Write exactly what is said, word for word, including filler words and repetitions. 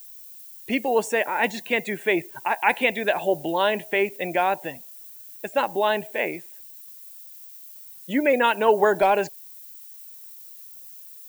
People will say, I just can't do faith. I, I can't do that whole blind faith in God thing. It's not blind faith. You may not know where God is.